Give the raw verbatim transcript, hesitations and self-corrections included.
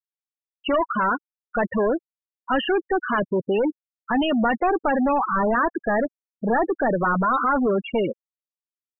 ચોખા, કઠોળ, અશુદ્ધ ખાતું તેલ અને બટર પરનો આયાત કર રદ કરવામાં આવ્યો છે.